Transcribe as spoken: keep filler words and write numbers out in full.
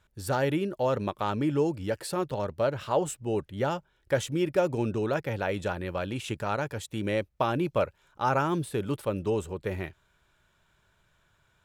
زائرین اور مقامی لوگ یکساں طور پر ہاؤس بوٹ یا کشمیر کا گونڈولا کہلائی جانے والی شکارا کشتی میں پانی پر آرام سے لطف اندوز ہوتے ہیں۔